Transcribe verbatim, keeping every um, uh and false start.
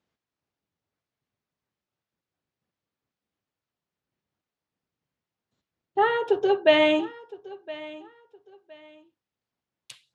Tá tudo bem. Tá tudo bem. Tá tudo bem.